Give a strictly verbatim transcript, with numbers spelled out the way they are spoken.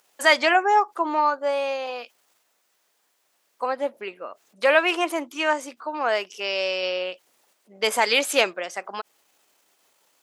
O sea, yo lo veo como de... ¿Cómo te explico? Yo lo vi en el sentido así como de que... De salir siempre, o sea, como...